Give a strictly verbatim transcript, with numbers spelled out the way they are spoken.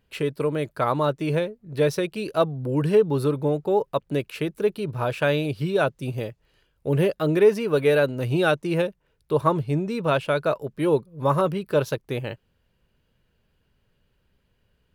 क्षेत्रों में काम आती है जैसे कि अब बूढ़े बुज़ुर्गों को अपने क्षेत्र की भाषाएँ ही आती हैं, उन्हें अंग्रेज़ी वगैरह नहीं आती है, तो हम हिंदी भाषा का उपयोग वहाँ भी कर सकते हैं।